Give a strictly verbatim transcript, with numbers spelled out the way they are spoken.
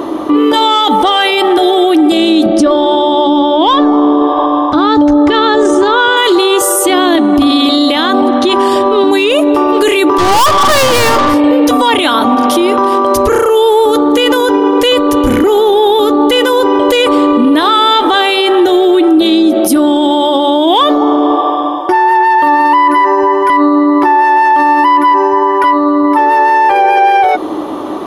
на войну не идем. Отказались белянки, мы грибовые дворянки. Тпруты, ну ты, тпруты, ну ты, на войну не идем.